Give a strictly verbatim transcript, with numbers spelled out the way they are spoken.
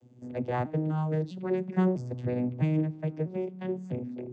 A gap in knowledge when it comes to treating pain effectively and safely.